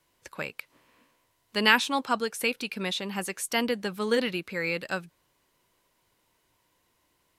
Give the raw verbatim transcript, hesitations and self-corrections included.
earthquake. The National Public Safety Commission has extended the validity period of